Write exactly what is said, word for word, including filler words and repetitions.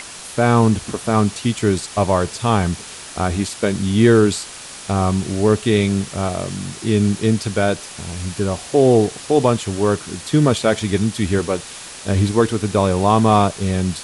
profound, profound teachers of our time. Uh, he spent years um, working um, in in Tibet. Uh, he did a whole whole bunch of work, too much to actually get into here, but uh, he's worked with the Dalai Lama and